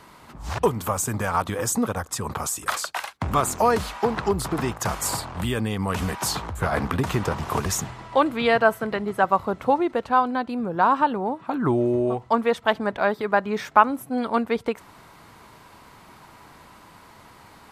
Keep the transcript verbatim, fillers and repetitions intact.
Und was in der Radio Essen-Redaktion passiert. Was euch und uns bewegt hat, wir nehmen euch mit für einen Blick hinter die Kulissen. Und wir, das sind in dieser Woche Tobi Bitter und Nadine Müller. Hallo. Hallo. Und wir sprechen mit euch über die spannendsten und wichtigsten